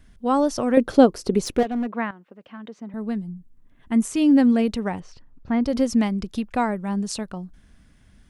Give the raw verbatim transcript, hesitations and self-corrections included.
Wallace ordered cloaks to be spread on the ground for the Countess and her women, and seeing them laid to rest, planted his men to keep guard round the circle.